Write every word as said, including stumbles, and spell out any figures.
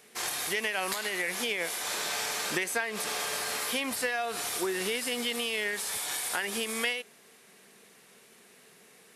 general manager here, designs himself with his engineers, and he makes